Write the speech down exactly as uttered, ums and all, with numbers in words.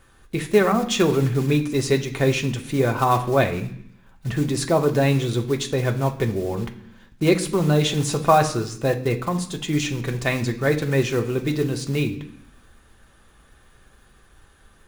If there are children who meet this education to fear halfway, and who discover dangers of which they have not been warned, the explanation suffices that their constitution contains a greater measure of libidinous need.